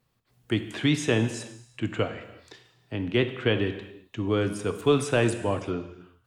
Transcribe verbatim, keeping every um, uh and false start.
Pick three cents to try and get credit towards a full size bottle